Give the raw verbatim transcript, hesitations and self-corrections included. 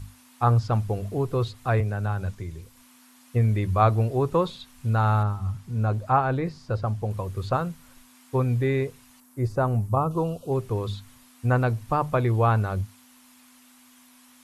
ang sampung utos ay nananatili. Hindi bagong utos na nag-aalis sa sampung kautusan, kundi isang bagong utos na nagpapaliwanag